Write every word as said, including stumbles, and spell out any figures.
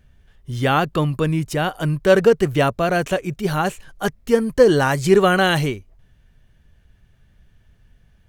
या कंपनीच्या अंतर्गत व्यापाराचा इतिहास अत्यंत लाजिरवाणा आहे.